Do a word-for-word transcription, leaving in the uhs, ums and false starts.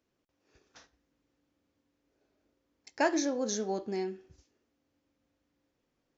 как живут животные